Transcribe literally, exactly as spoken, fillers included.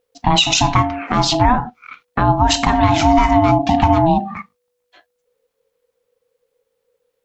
societat Hasbro, el bosc amb l'ajuda d'un antic enemic.